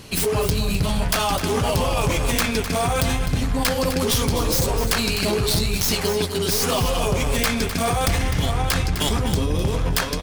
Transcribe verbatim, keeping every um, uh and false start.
For me, we gon' ride through the hall. We came to party. You gon' order what you want, so me. O G, take a look at the star. We came to party.